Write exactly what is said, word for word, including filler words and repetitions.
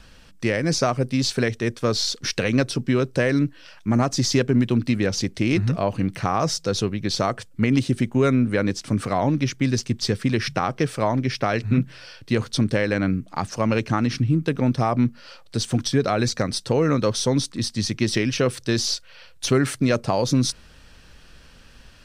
Die eine Sache, die ist vielleicht etwas strenger zu beurteilen. Man hat sich sehr bemüht um Diversität, mhm. auch im Cast. Also wie gesagt, männliche Figuren werden jetzt von Frauen gespielt. Es gibt sehr viele starke Frauengestalten, mhm. die auch zum Teil einen afroamerikanischen Hintergrund haben. Das funktioniert alles ganz toll und auch sonst ist diese Gesellschaft des zwölften Jahrtausends